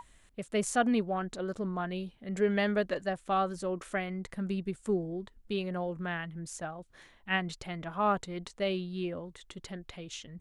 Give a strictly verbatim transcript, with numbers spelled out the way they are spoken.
If they suddenly want a little money and remember that their father's old friend can be befooled, being an old man himself, and tender-hearted, they yield to temptation.